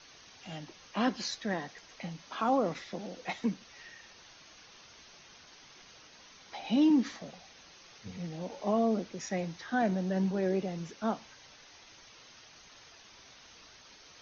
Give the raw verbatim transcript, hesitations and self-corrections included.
and abstract and powerful and painful, you know, all at the same time, and then where it ends up.